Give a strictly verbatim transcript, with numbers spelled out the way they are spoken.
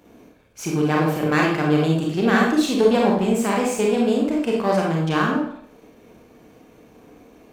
Se vogliamo fermare i cambiamenti climatici, dobbiamo pensare seriamente a che cosa mangiamo